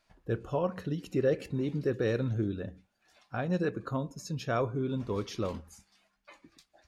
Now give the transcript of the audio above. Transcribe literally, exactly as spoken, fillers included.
Der Park liegt direkt neben der Bärenhöhle, einer der bekanntesten Schauhöhlen Deutschlands.